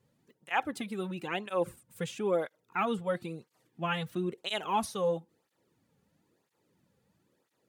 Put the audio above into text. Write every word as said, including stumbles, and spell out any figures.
that particular week, I know f- for sure I was working wine and food, and also